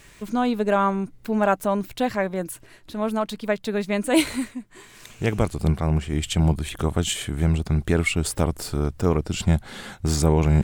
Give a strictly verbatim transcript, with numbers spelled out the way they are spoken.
No i wygrałam półmaraton w Czechach, więc czy można oczekiwać czegoś więcej? Jak bardzo ten plan musieliście modyfikować? Wiem, że ten pierwszy start teoretycznie z założeń